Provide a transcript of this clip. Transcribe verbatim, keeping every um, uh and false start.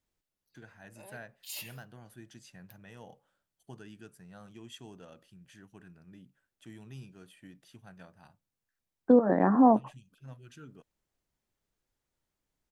这个孩子呃，在年满多少岁之前，他没有获得一个怎样优秀的品质或者能力，就用另一个去替换掉他。对，然后我当时有看到过这个。